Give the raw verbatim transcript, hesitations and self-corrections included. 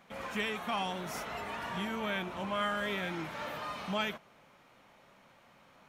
Jay calls you and Omari and Mike